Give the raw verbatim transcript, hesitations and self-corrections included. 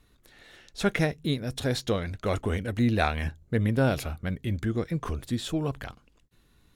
så kan enogtres døgn godt gå hen og blive lange, medmindre altså man indbygger en kunstig solopgang.